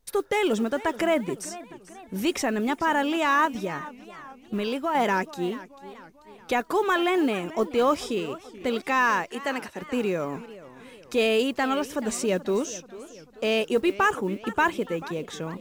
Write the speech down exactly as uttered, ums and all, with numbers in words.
Στο τέλος, μετά τα credits, δείξανε μια παραλία άδεια με λίγο αεράκι και ακόμα λένε ότι όχι, τελικά ήταν καθαρτήριο και ήταν όλα στη φαντασία τους, ε, οι οποίοι υπάρχουν, υπάρχετε εκεί έξω.